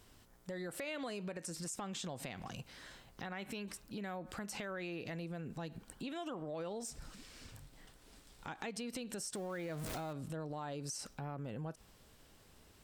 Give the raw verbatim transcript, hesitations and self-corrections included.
They're your family, but it's a dysfunctional family. And I think, you know, Prince Harry and even like, even though they're royals, I, I do think the story of, of their lives um, and what